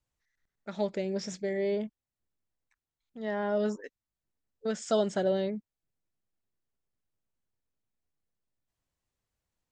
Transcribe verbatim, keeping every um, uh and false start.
The whole thing was just very, yeah, it was it was so unsettling.